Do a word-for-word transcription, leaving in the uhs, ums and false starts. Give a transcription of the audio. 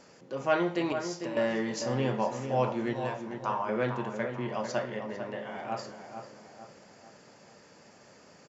The funny thing is there is only about four durian left in town. I went to the factory outside and then I asked